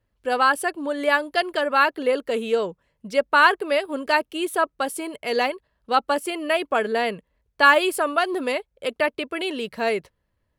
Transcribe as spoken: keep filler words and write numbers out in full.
प्रवासक मूल्यांकन करबाक लेल कहियौ जे पार्कमे हुनका की सब पसिन्न अयलनि वा पसिन्न नहि पड़लनि ताहि सम्बन्धमे एकटा टिप्पणी लिखथि।